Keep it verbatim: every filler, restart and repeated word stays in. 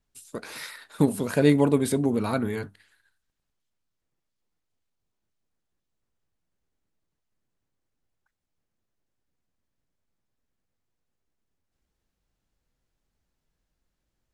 ف- وفي الخليج برضه بيسبوا بالعنو يعني.